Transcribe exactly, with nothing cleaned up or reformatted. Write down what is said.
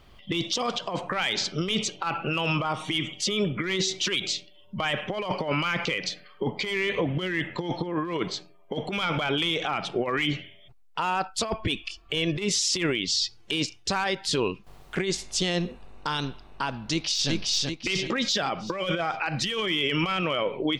The Church of Christ meets at number fifteen Grace Street by Poloko Market, Okere Ogberi Koko Road, Okumagba Layout, Warri. Our topic in this series is titled Christian and Addiction. The preacher, Brother Adioye Emmanuel, will